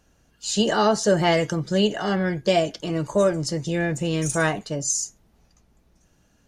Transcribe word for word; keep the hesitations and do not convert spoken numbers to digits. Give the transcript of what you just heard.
She also had a complete armoured deck in accordance with European practice.